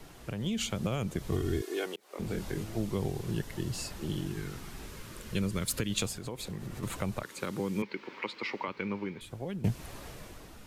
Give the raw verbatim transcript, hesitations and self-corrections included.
раніше, да, типу, я міг там зайти в Google якийсь і, я не знаю, в старі часи зовсім ВКонтакті, або, ну, типу, просто шукати новини сьогодні.